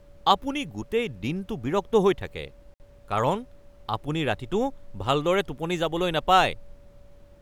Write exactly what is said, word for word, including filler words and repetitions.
আপুনি গোটেই দিনটো বিৰক্ত হৈ থাকে কাৰণ আপুনি ৰাতিটো ভালদৰে টোপনি যাবলৈ নাপায়।